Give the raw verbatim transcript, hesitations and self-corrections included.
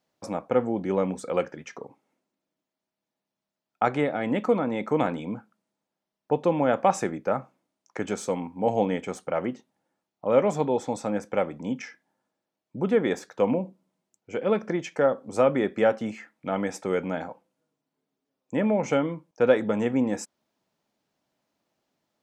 na prvú dilemu s električkou. Ak je aj nekonanie konaním, potom moja pasivita, keďže som mohol niečo spraviť, ale rozhodol som sa nespraviť nič, bude viesť k tomu, že električka zabije piatich namiesto jedného. Nemôžem teda iba nevinne